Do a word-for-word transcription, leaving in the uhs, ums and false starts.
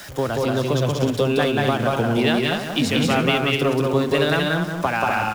por haciendo cosas punto online barra comunidad y se os va a abrir nuestro grupo de Telegram para